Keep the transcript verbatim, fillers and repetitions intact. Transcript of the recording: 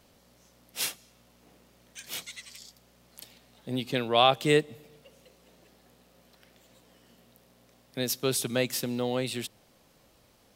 And you can rock it. And it's supposed to make some noise. You're